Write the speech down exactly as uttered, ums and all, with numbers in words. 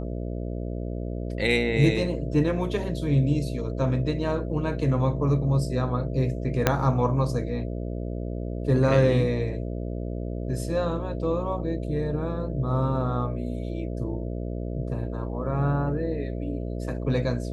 Sí, Eh, tiene, tiene muchas en sus inicios. También tenía una que no me acuerdo cómo se llama, este, que era Amor no sé qué, que es la ok. de Deseame todo lo que quieras, mami, tú estás enamorada de mí. Esa es cool canción.